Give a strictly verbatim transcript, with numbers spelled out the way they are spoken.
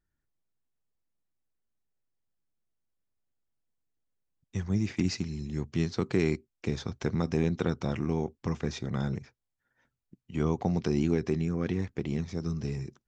Es muy difícil. Yo pienso que, que esos temas deben tratarlo profesionales. Yo, como te digo, he tenido varias experiencias donde